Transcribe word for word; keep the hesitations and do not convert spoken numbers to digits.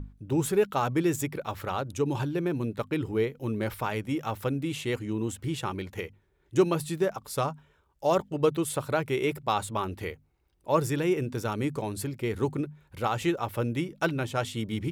दूसरे क़ाबिल ज़िक्र अफ़राद जो मोहल्ले में मुंतक़िल हुए उनमें फ़ायदी अफ़ंदी शेख़ यूनुस भी शामिल थे जो मस्जिद अक़सा और क़ुब्बतुस सख़रा के एक पासबान थे और ज़िला इंतज़ामी काउंसिल के रुकन राशिद अफ़ंदी अल नशाशीबी भी